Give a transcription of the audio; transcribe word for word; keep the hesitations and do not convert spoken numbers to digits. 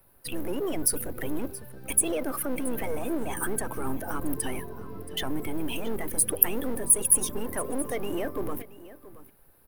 Slowenien zu verbringen, erzähl ihr doch von dem Valenja Underground-Abenteuer. Schau mit deinem Helm, da wirst du hundertsechzig Meter unter die Erdoberfläche.